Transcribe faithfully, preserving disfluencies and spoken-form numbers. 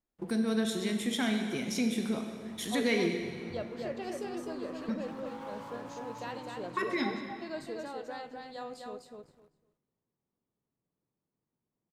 更多的时间去上一点兴趣课，是这个也也不是这个兴趣课也是可以可以分数加进去的。这个学校的专业专业要求求。